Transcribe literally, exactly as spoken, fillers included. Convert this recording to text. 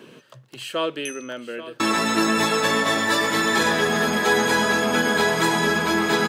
He shall be remembered.